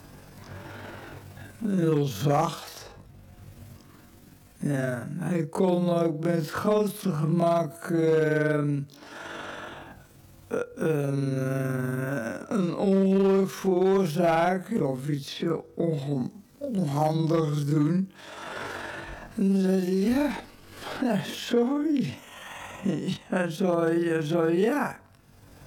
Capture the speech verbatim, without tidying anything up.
Heel zacht. Ja, hij kon ook met het grootste gemak uh, een, uh, een ongeluk veroorzaken of iets onge- onhandigs doen. En dan zei hij, ja, ja sorry. Ja, zo, ja, zo, ja.